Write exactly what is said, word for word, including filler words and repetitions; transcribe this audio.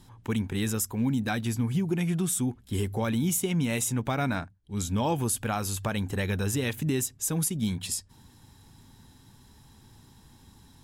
por empresas com unidades no Rio Grande do Sul, que recolhem I C M S no Paraná. Os novos prazos para a entrega das E F Ds são os seguintes: